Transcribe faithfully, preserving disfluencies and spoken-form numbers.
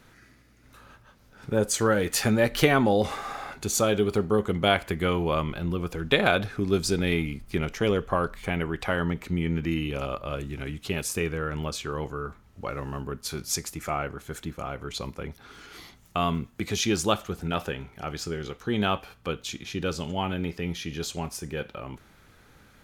That's right. And that camel decided with her broken back to go um, and live with her dad, who lives in a, you know, trailer park kind of retirement community. Uh, uh, you know, you can't stay there unless you're over, well, I don't remember, it's sixty-five or fifty-five or something. Um, because she is left with nothing. Obviously, there's a prenup, but she, she doesn't want anything. She just wants to get um,